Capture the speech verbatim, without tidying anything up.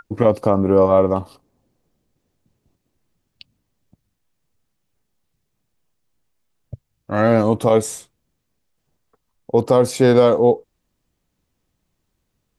Çok rahat kandırıyorlardı. Aynen o tarz o tarz şeyler o